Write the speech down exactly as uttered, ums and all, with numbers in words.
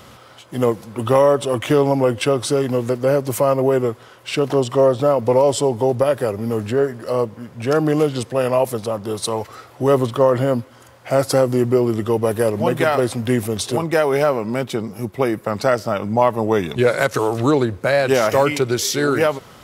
you know, the guards are killing them, like Chuck said. You know, they, they have to find a way to shut those guards down, but also go back at them. You know, Jerry, uh, Jeremy Lynch is playing offense out there, so whoever's guarding him has to have the ability to go back at him, one make guy, him play some defense too. One guy we haven't mentioned who played fantastic tonight was Marvin Williams. Yeah, after a really bad yeah, start he, to this series.